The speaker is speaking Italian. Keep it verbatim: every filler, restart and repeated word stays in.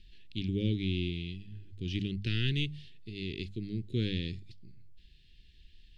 i luoghi così lontani e, e comunque